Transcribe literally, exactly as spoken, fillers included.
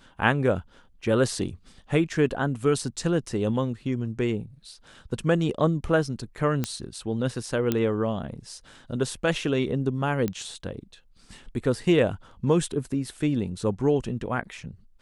anger, jealousy, hatred, and versatility among human beings, that many unpleasant occurrences will necessarily arise, and especially in the marriage state, because here most of these feelings are brought into action,